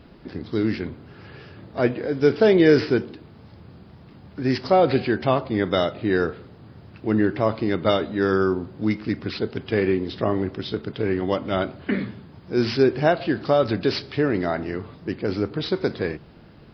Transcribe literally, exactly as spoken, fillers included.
conclusion. I, the thing is that these clouds that you're talking about here, when you're talking about your weakly precipitating, strongly precipitating and whatnot, is that half your clouds are disappearing on you because of the precipitating.